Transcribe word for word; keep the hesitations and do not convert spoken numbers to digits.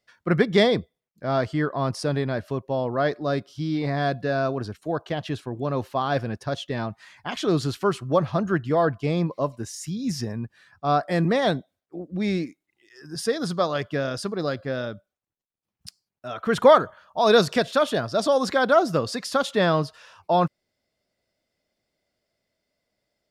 But a big game uh, here on Sunday Night Football, right? Like he had, uh, what is it, four catches for one oh five and a touchdown. Actually, it was his first hundred-yard game of the season. Uh, and, man, we say this about like uh, somebody like uh, uh, Chris Carter. All he does is catch touchdowns. That's all this guy does, though. Six touchdowns on